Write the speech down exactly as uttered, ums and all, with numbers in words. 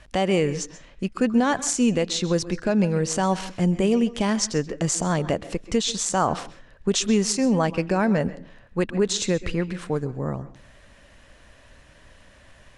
That is, he could not see that she was becoming herself and daily casted aside that fictitious self, which we assume like a garment with which to appear before the world.